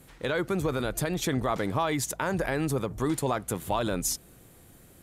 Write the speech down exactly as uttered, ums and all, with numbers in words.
It opens with an attention-grabbing heist and ends with a brutal act of violence.